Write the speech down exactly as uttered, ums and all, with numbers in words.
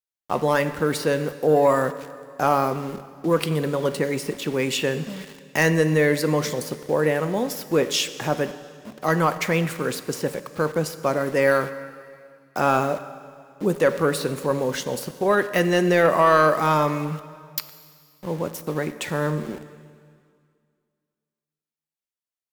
a blind person or um, working in a military situation. Mm-hmm. And then there's emotional support animals, which have a, are not trained for a specific purpose, but are there uh, with their person for emotional support. And then there are, um, oh, what's the right term?